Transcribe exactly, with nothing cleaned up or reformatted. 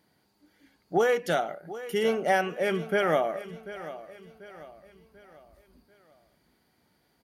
Waiter, king and emperor.